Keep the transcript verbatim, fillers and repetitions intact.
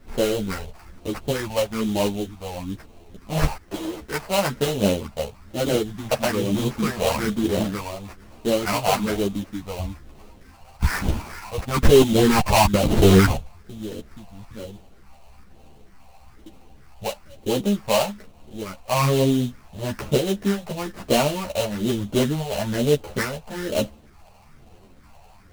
terrible. Let's play Lego Marvel villains. It's not a thing though. I know D C villains. Let's play Lego D C villains. Yeah, let's play Lego D C villains. Let's go play Mortal Kombat four. Yeah, it's head. What? What the fuck? What? Um, the character glitched out and was given another character a